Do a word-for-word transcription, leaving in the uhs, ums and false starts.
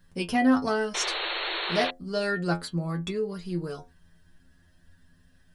They cannot last. Let Lord Luxmore do what he will.